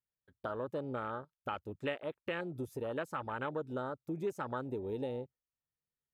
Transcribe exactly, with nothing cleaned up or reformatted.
हाडटालो तेन्ना तातूंतल्या एकट्यान दुसऱ्याल्या सामाना बदला तुजें सामान देंवयलें.